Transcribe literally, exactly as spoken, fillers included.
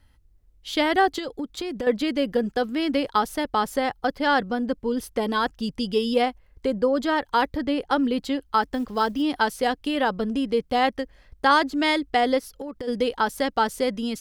शैह्‌रा च उच्चे दर्जे दे गंतव्यें दे आस्सै पास्सै हथ्यारबंद पुलस तैनात कीती गेई ऐ ते दो ज्हार अट्ठ दे हमले च आतंकवादियें आसेआ घेराबंदी दे तैह्‌त ताजमैह्‌ल पैलेस होटल दे आस्सै पास्सै दियें